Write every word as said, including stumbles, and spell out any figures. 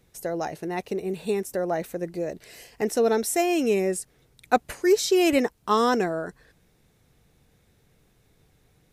their life, and that can enhance their life for the good. And so what I'm saying is, appreciate and honor